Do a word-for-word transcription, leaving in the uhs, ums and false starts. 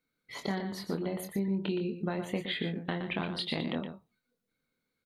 stands for lesbian, gay, bisexual, and transgender.